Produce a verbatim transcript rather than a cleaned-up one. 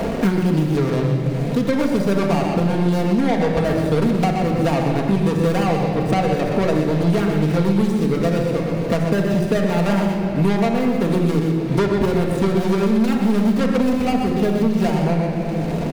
anche migliore. Tutto questo è stato fatto nel nuovo palazzo ribattezzato da Tilde Serao, responsabile della scuola di Pomigliano, liceo linguistico, che adesso Castel Cisterna avrà nuovamente, quindi doppia nazione. Io immagino di coprirla se ci aggiungiamo